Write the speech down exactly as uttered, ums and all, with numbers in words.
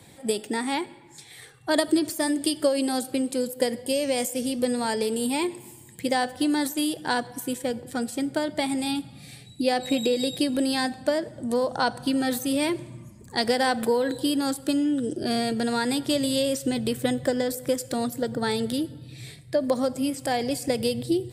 देखना है और अपनी पसंद की कोई नोज़पिन चूज़ करके वैसे ही बनवा लेनी है। फिर आपकी मर्ज़ी, आप किसी फंक्शन पर पहने या फिर डेली की बुनियाद पर, वो आपकी मर्ज़ी है। अगर आप गोल्ड की नोज़पिन बनवाने के लिए इसमें डिफरेंट कलर्स के स्टोन्स लगवाएंगी तो बहुत ही स्टाइलिश लगेगी।